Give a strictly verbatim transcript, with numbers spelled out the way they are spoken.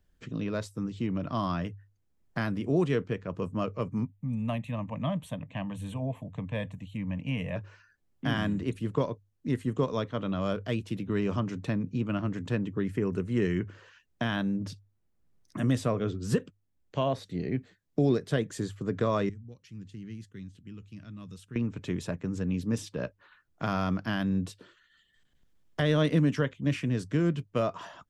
significantly less than the human eye. And the audio pickup of of ninety-nine point nine percent of cameras is awful compared to the human ear. Mm. And if you've got if you've got like I don't know, a eighty degree, one hundred ten, even one hundred ten degree field of view, and a missile goes zip past you, all it takes is for the guy watching the T V screens to be looking at another screen for two seconds, and he's missed it. Um, and A I image recognition is good, but